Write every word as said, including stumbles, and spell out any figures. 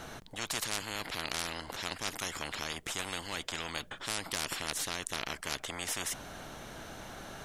อยู่ที่ท่าเรือผางอ่างทางภาคใต้ของไทยเพียงหนึ่งร้อยกิโลเมตรห่างจากหาดทรายตากอากาศที่มีชื่อ